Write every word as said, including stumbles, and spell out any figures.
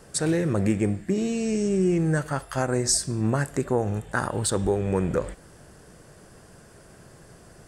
Sali, magiging pinaka-charismatikong tao sa buong mundo.